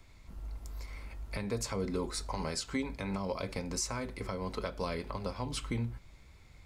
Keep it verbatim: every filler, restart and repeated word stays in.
And that's how it looks on my screen, and now I can decide if I want to apply it on the home screen